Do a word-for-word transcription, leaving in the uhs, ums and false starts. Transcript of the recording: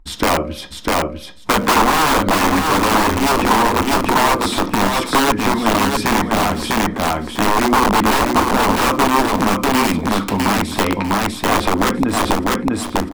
Stubbs, Stubbs. But there were moments when they were huge, huge amounts of spiritual and synagogues, synagogues. So we will be ready for nothing, nothing, for my sake, for my sake, as a witness, as a witness.